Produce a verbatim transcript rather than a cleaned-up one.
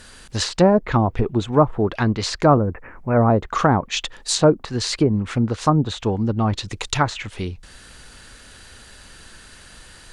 The stair carpet was ruffled and discoloured where I had crouched, soaked to the skin from the thunderstorm the night of the catastrophe.